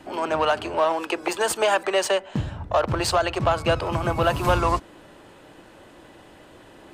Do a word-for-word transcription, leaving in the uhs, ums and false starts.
उन्होंने बोला कि वह उनके बिजनेस में हैप्पीनेस है। और पुलिस वाले के पास गया तो उन्होंने बोला कि वह लोग